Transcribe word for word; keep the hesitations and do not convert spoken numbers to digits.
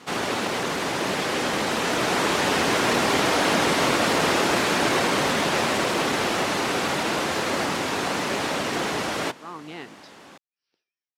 Wrong end.